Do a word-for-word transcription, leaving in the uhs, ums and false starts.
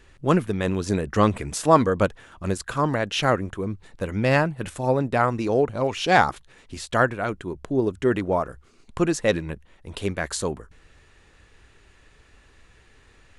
One of the men was in a drunken slumber, but on his comrade shouting to him that a man had fallen down the old hell shaft, he started out to a pool of dirty water, put his head in it, and came back sober.